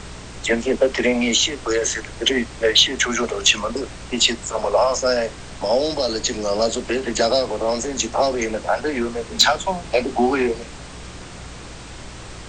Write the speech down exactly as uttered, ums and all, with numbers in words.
경기 더 드링이 시부에서 그 시 주주도 지금도 이치 zamla사 마음발을 지금 나가서 배를 자가고 당선지 파위는 다들 요면 차송 해도 고거예요.